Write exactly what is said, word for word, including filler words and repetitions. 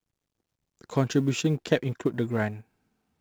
contribution caps include the grant